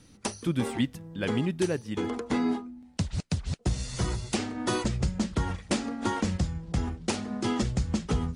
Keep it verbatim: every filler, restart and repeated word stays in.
Tout de suite, la minute de la D I L.